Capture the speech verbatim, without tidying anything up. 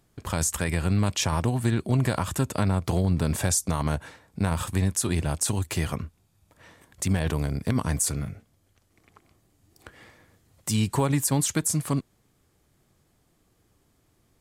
Preisträgerin Machado will ungeachtet einer drohenden Festnahme nach Venezuela zurückkehren. Die Meldungen im Einzelnen. Die Koalitionsspitzen von